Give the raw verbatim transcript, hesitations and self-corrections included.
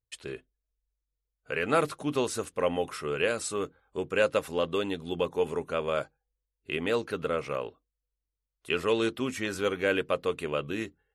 ты. Ренард кутался в промокшую рясу, упрятав ладони глубоко в рукава, и мелко дрожал. Тяжелые тучи извергали потоки воды,